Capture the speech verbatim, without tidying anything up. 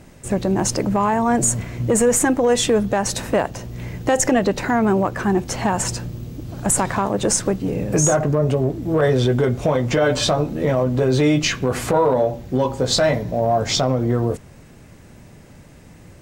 or domestic violence? Is it a simple issue of best fit? That's going to determine what kind of test a psychologist would use. Doctor Brunzel raises a good point. Judge, some, you know, does each referral look the same, or are some of your referrals